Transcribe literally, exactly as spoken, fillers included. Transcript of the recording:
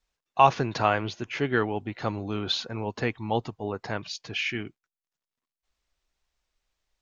Oftentimes the trigger will become loose and will take multiple attempts to shoot.